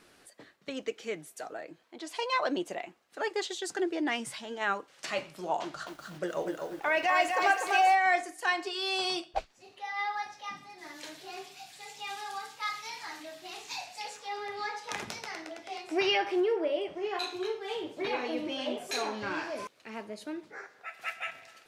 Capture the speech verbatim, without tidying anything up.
Feed the kids, darling, and just hang out with me today. I feel like this is just gonna be a nice hangout type vlog. All right, guys, come upstairs. It's time to eat. Subscribe and watch Captain Underpants. Subscribe and watch Captain Underpants. Subscribe and watch Captain Underpants. Rio, can you wait? Rio, can you wait? Rio, Rio you're being wait? so nuts. I have this one.